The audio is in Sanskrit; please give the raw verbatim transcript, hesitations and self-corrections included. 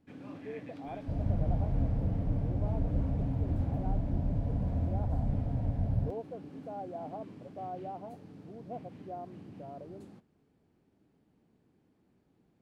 लोकविदितायाः मृतायाः गूढहत्यां विचारयन्